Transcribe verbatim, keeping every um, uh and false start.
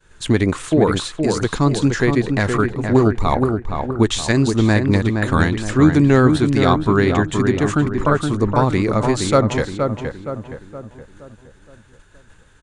Transmitting force is the concentrated effort of willpower, which sends the magnetic current through the nerves of the operator to the different parts of the body of his subject.